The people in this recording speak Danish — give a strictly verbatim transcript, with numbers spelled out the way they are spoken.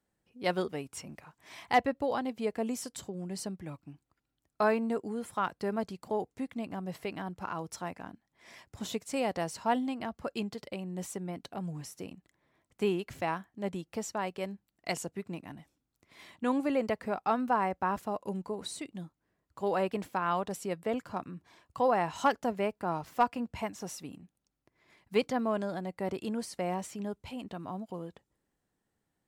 Jeg ved, hvad I tænker. At beboerne virker lige så truende som blokken. Øjnene udefra dømmer de grå bygninger med fingeren på aftrækkeren. Projekterer deres holdninger på intetanende cement og mursten. Det er ikke fair, når de ikke kan svare igen, altså bygningerne. Nogle vil endda køre omveje bare for at undgå synet. Grå er ikke en farve, der siger velkommen. Grå er hold dig væk og fucking pansersvin. Vintermånederne gør det endnu sværere at sige noget pænt om området.